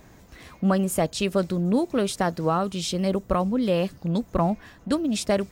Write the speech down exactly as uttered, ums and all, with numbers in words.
Uma iniciativa do Núcleo Estadual de Gênero Pró Mulher, NUPROM, do Ministério